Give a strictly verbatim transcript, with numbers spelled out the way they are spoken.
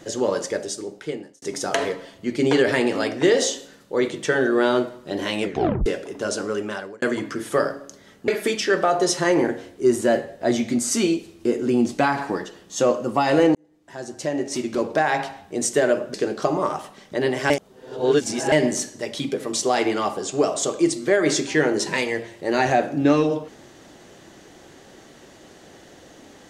as well. It's got this little pin that sticks out here. You can either hang it like this, or you can turn it around and hang it dip. It doesn't really matter, whatever you prefer. The big feature about this hanger is that, as you can see, it leans backwards. So the violin has a tendency to go back instead of it's going to come off. And then it has these ends that keep it from sliding off as well. So it's very secure on this hanger, and I have no